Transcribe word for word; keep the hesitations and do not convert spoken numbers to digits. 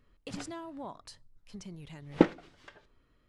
It is now what? Continued Henry.